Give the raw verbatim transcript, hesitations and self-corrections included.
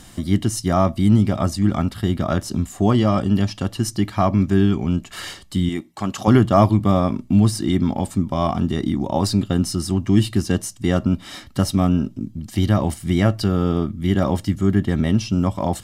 jedes Jahr weniger Asylanträge als im Vorjahr in der Statistik haben will, und die Kontrolle darüber muss eben offenbar an der E U-Außengrenze so durchgesetzt werden, dass man weder auf Werte, weder auf die Würde der Menschen noch auf